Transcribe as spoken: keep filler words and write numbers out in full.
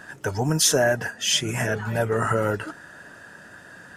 The woman said she had never heard.